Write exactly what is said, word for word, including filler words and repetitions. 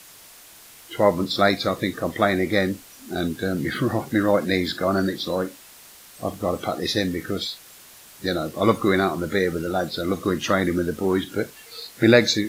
twelve months later, I think I'm playing again, and um, my, right, my right knee's gone, and it's like, I've got to pack this in because, you know, I love going out on the beer with the lads, I love going training with the boys, but my legs are